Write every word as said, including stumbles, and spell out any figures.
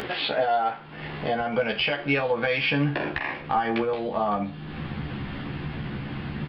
Uh, and I'm going to check the elevation. I will um,